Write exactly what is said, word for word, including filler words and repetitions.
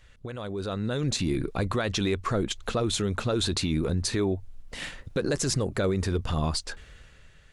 When I was unknown to you, I gradually approached closer and closer to you until... But let us not go into the past.